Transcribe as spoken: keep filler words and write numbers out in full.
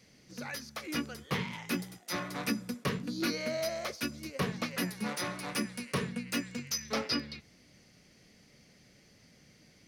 So I scream for life. Yes, yeah, yeah.